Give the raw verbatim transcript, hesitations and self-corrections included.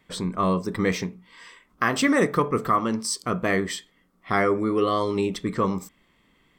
of the Commission. And she made a couple of comments about how we will all need to become